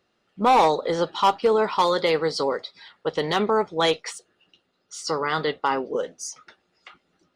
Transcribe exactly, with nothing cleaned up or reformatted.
Mull is a popular holiday resort with a number of lakes surrounded by woods.